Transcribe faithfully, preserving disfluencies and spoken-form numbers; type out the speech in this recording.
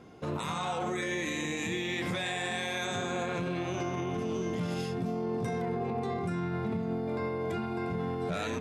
I'll revenge.